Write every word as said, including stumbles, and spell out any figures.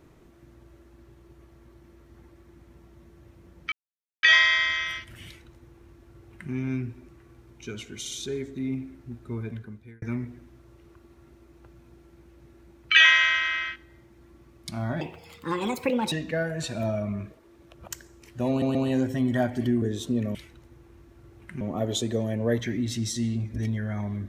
And just for safety, we'll go ahead and compare them. Alright, uh, and that's pretty much it, guys. Um, the only, only other thing you'd have to do is, you know, you know, obviously go and write your E C C, then your um,